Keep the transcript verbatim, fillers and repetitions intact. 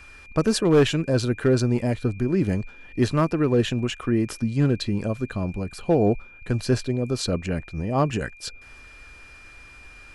But this relation, as it occurs in the act of believing, is not the relation which creates the unity of the complex whole, consisting of the subject and the objects.